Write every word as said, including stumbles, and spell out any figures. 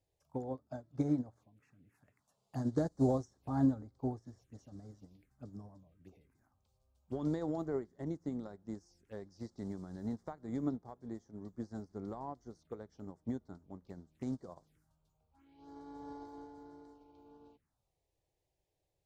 called a gain of function effect. And that was finally causes this amazing abnormal behavior. One may wonder if anything like this exists in human, and in fact the human population represents the largest collection of mutants one can think of.